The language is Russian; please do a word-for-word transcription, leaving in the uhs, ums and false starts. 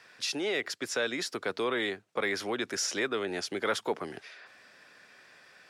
Точнее, к специалисту, который производит исследования с микроскопами.